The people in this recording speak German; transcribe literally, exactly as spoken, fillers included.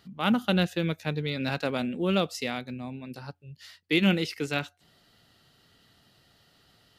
war noch an der Filmakademie und er hat aber ein Urlaubsjahr genommen und da hatten Bene und ich gesagt